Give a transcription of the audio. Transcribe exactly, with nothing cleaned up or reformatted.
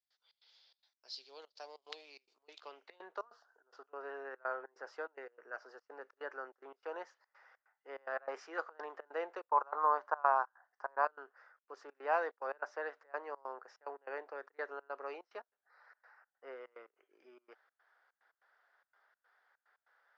Así que bueno, estamos muy, muy contentos, nosotros desde la organización de la Asociación de Triatlón Trimisiones, eh, agradecidos con el intendente por darnos esta, esta gran posibilidad de poder hacer este año, aunque sea un evento de triatlón en la provincia. Eh, y